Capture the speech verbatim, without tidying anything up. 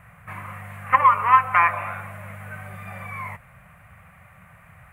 Come on, run back.